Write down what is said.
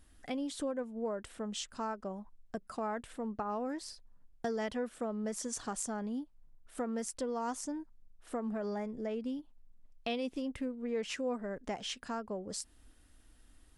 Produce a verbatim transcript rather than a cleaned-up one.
Any sort of word from Chicago, a card from Bowers, a letter from Missus Hassani, from Mister Lawson, from her landlady, anything to reassure her that Chicago was